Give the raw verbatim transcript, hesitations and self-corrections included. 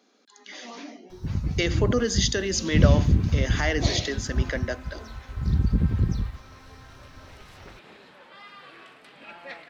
A photoresistor is made of a high resistance semiconductor.